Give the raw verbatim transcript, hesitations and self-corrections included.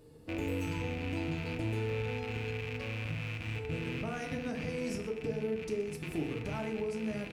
Mind in the haze of the better days before the body wasn't that